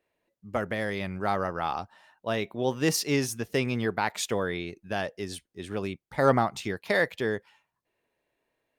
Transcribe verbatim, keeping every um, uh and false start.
barbarian, rah, rah, rah. Like, well, this is the thing in your backstory that is is really paramount to your character.